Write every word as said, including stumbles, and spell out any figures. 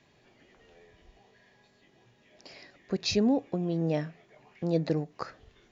почему у меня не друг